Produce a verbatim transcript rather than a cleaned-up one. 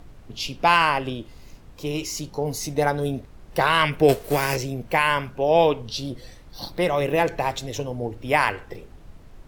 principali che si considerano in campo o quasi in campo oggi, però in realtà ce ne sono molti altri.